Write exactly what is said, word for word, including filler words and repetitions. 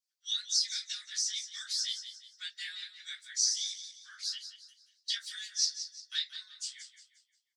Once you have not received mercy, but now you have received mercy. Dear friends, I urge you,